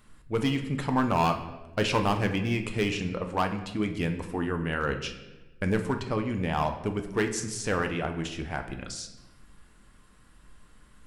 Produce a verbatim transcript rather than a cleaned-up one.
Whether you can come or not, I shall not have any occasion of writing to you again before your marriage, and therefore tell you now that with great sincerity I wish you happiness.